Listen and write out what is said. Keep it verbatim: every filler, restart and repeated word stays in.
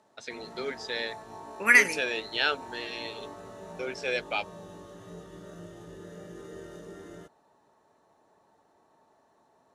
hacen un dulce, ¡Órale! Dulce de ñame, dulce de papa.